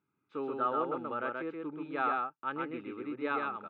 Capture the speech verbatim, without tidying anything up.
चौदावो नंबराचेर तुमी या आनी डिलिव्हरी दिया आमकां.